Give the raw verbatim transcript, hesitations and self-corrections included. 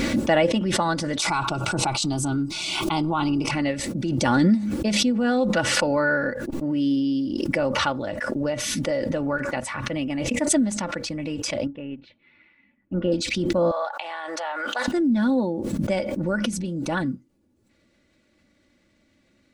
that I think we fall into the trap of perfectionism and wanting to kind of be done, if you will, before we go public with the, the work that's happening. And I think that's a missed opportunity to engage engage people and um, let them know that work is being done.